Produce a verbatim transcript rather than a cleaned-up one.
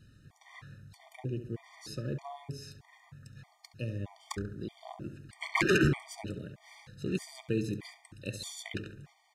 degree sideways and the center line. So this is basically a straight